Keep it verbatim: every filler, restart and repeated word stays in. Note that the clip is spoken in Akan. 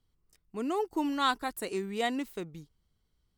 Mununkum no akata awia ne fa bi.